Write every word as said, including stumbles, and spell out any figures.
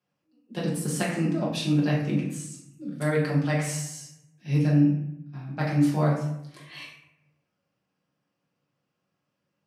that it's the second option, but I think it's very complex, hidden uh, back and forth.